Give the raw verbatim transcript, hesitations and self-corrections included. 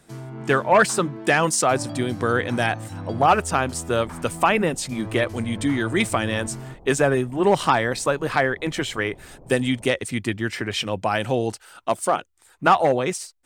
there are some downsides of doing B R R R in that a lot of times the the financing you get when you do your refinance is at a little higher, slightly higher interest rate than you'd get if you did your traditional buy and hold up front. Not always.